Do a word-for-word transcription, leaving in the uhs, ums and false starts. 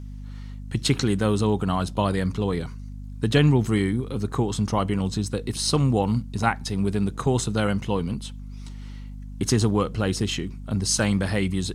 particularly those organised by the employer. The general view of the courts and tribunals is that if someone is acting within the course of their employment, it is a workplace issue, and the same behaviours